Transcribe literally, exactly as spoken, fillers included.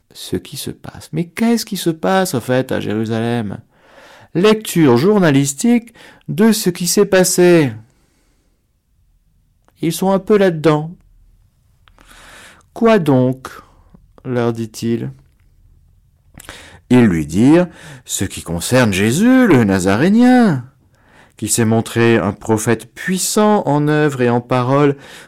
ce qui se passe. Mais qu'est-ce qui se passe, en fait, à Jérusalem? Lecture journalistique de ce qui s'est passé. Ils sont un peu là-dedans. Quoi donc? Leur dit-il. Ils lui dirent ce qui concerne Jésus, le Nazarénien, qu'il s'est montré un prophète puissant en œuvre et en parole